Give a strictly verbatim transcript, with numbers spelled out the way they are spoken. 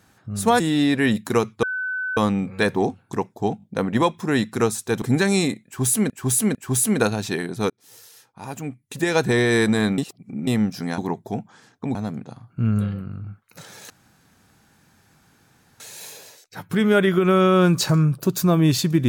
음. 스와지를 이끌었던 때도 그렇고, 그다음에 리버풀을 이끌었을 때도 굉장히 좋습니다. 좋습니다. 좋습니다. 사실. 그래서 아, 좀 기대가 되는 님 중에 그렇고 하나입니다. 음. 네. 자, 프리미어리그는 참 토트넘이 십일 위,